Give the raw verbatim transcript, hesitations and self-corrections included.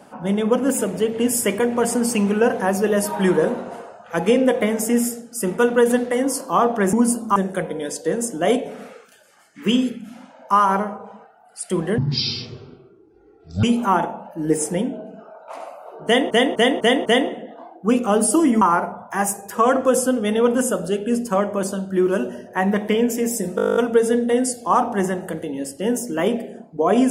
Whenever the subject is second person singular as well as plural, again the tense is simple present tense or present continuous tense, like we are students, we are listening. Then then then then then we also use are as third person whenever the subject is third person plural and the tense is simple present tense or present continuous tense, like boys